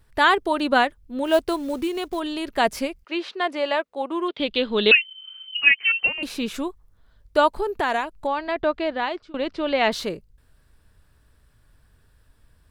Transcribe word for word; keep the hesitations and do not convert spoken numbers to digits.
তাঁর পরিবার মূলত মুদিনেপল্লির কাছে কৃষ্ণা জেলার কোডুরু থেকে হলেও শিশু, তখন তারা কর্ণাটকের রায়চুরে চলে আসে।